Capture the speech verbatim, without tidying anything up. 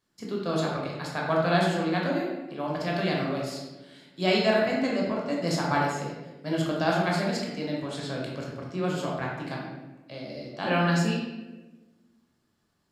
instituto, o sea, porque hasta cuarto de la ESO es obligatorio y luego en bachillerato ya no lo es. Y ahí de repente el deporte desaparece, menos contadas ocasiones que tienen pues eso, equipos deportivos, eso, practican. Eh, tal. Pero aún así,